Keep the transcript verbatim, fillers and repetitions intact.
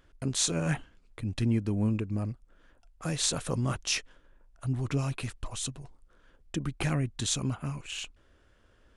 "And, sir," continued the wounded man, "I suffer much, and would like, if possible, to be carried to some house."